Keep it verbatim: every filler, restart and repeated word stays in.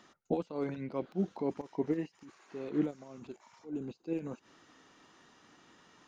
Osaühing Abuko pakub Eestis ülemaailmset kolimisteenust.